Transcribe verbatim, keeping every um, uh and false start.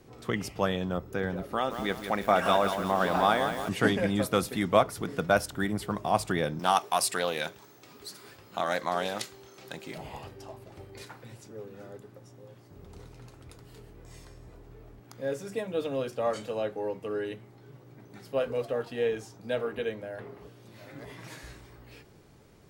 Twig's playing up there in the front. We have twenty-five dollars from Mario Meyer. I'm sure you can use those few bucks with the best greetings from Austria, not Australia. All right, Mario. Thank you. Oh, tough. It's really hard to press those. Yeah, this game doesn't really start until like World three, despite most R T As never getting there.